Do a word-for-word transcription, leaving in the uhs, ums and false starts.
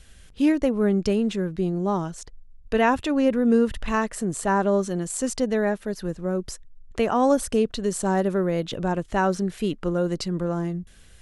Here they were in danger of being lost, but after we had removed packs and saddles and assisted their efforts with ropes, they all escaped to the side of a ridge about a thousand feet below the timberline.